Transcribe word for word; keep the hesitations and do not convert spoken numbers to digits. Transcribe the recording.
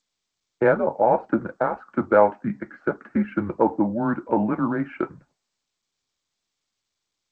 Anna often asked about the acceptation of the word alliteration.